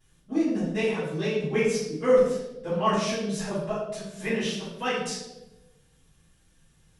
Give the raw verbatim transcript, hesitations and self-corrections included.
When they have laid waste the earth, the Martians have but to finish the fight.